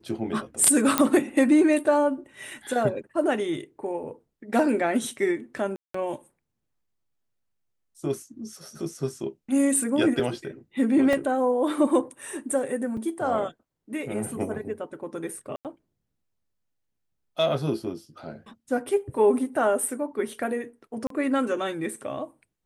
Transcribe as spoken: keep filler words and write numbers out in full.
ち方面だったんですすよ。ごい、ヘビメタ、じゃあ、かなり、こう、ガンガン弾く感じの、そうそうそうそうそう。えー、すごやっいですね。てましたよ、ヘビメ当時は。タをじゃあ、え、でもギタはい。ーで演奏されてたってことですか？ああ、そうです、そうです。はい。じゃあ結構ギターすごく弾かれ、お得意なんじゃないんですか？